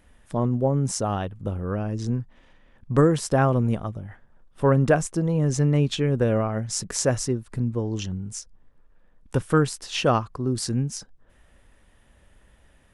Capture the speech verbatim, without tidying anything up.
on one side of the horizon, burst out on the other, for in destiny as in nature there are successive convulsions. The first shock loosens,